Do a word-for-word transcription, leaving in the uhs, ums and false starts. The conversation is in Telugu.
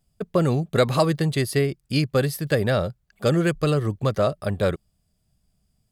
కనురెప్పను ప్రభావితం చేసే ఈ పరిస్థితైన కనురెప్పల రుగ్మత అంటారు.